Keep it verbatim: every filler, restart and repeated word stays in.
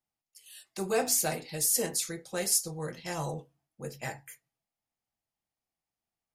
The website has since replaced the word "hell" with "heck".